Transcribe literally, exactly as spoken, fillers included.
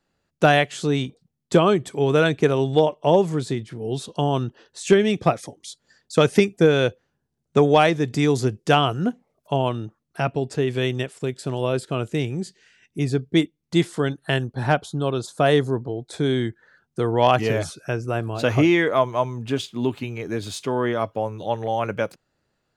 they actually don't, or they don't get a lot of residuals on streaming platforms. So I think the the way the deals are done on Apple T V, Netflix, and all those kind of things is a bit different and perhaps not as favourable to the writers yeah. as they might. So hope. Here I'm I'm just looking at, there's a story up on online about